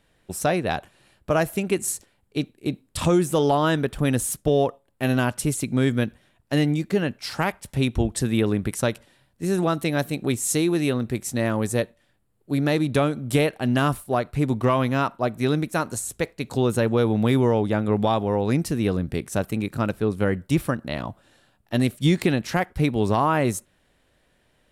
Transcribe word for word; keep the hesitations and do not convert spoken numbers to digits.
say that. But I think it's it it toes the line between a sport and an artistic movement, and then you can attract people to the Olympics. Like, this is one thing I think we see with the Olympics now is that we maybe don't get enough, like, people growing up. Like, the Olympics aren't the spectacle as they were when we were all younger and why we're all into the Olympics. I think it kind of feels very different now. And if you can attract people's eyes,